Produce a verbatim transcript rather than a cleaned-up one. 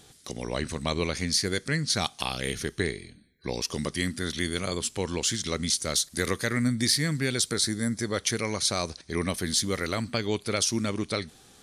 como lo ha informado la agencia de prensa A F P. Los combatientes liderados por los islamistas derrocaron en diciembre al expresidente Bashar al-Assad en una ofensiva relámpago tras una brutal